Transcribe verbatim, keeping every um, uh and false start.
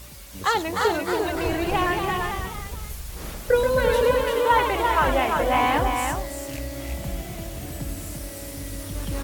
อ่านหนังสือคุณมันมีหรือยังรู้ไหมที่มันกลายเป็นข่าวใหญ่ไปแล้ว